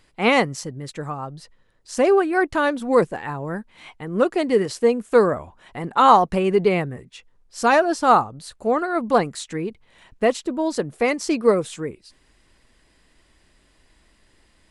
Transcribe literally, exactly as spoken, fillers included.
"And," said Mister Hobbs, "say what your time's worth a hour, and look into this thing thorough, and I'll pay the damage. Silas Hobbs, corner of Blank Street, vegetables and fancy groceries."